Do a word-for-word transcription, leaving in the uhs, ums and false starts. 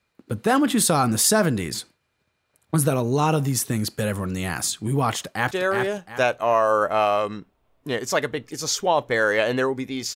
But then what you saw in the seventies was that a lot of these things bit everyone in the ass. We watched after area after, after. that are, um, you know, it's like a big, it's a swamp area, and there will be these